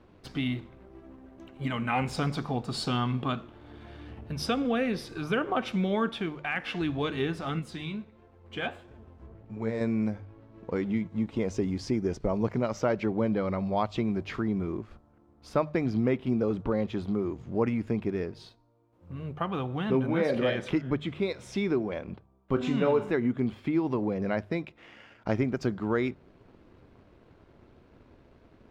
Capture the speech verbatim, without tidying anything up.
be, you know, nonsensical to some, but in some ways, is there much more to actually what is unseen? Jeff? When, well, you, you can't say you see this, but I'm looking outside your window and I'm watching the tree move. Something's making those branches move. What do you think it is? Mm, probably the wind. The in wind, this case. Right? But you can't see the wind. But you mm. know it's there. You can feel the wind, and I think, I think that's a great